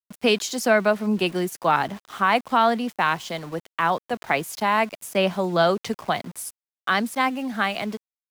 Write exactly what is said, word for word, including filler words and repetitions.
Paige DeSorbo from Giggly Squad. High quality fashion without the price tag. Say hello to Quince. I'm snagging high-end